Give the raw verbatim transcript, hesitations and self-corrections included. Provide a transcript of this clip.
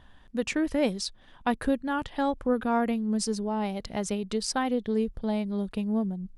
The truth is, I could not help regarding Missus Wyatt as a decidedly plain-looking woman.